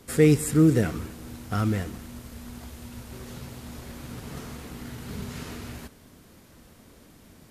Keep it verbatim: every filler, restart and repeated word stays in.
faith through them. Amen.